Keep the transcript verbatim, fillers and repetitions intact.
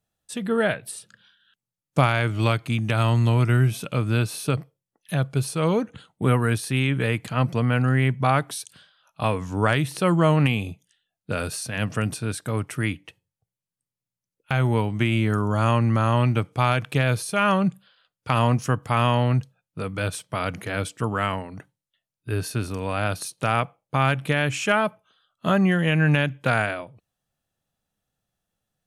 cigarettes. Five lucky downloaders of this uh, episode will receive a complimentary box of Rice-A-Roni, the San Francisco treat. I will be your round mound of podcast sound, pound for pound, the best podcast around. This is the last stop podcast shop on your internet dial.